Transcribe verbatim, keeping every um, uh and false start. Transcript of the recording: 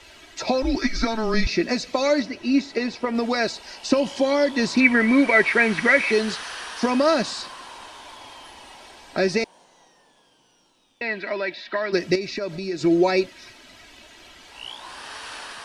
Total exoneration. As far as the east is from the west, so far does he remove our transgressions from us. Isaiah are like scarlet, they shall be as white